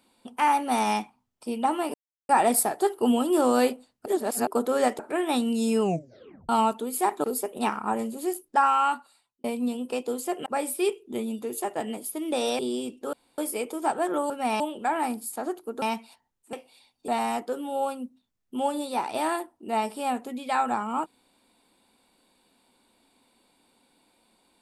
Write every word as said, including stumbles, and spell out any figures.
Ai mà, thì đó mới gọi là sở thích của mỗi người. Cái sở thích của tôi là tập rất là nhiều, ờ, túi xách, túi xách nhỏ đến túi xách to, đến những cái túi xách basic, đến những túi xách là xinh đẹp, thì tôi, tôi sẽ thu thập hết luôn mà. Đó là sở thích của tôi mà. Và tôi mua mua như vậy á là khi nào tôi đi đâu đó.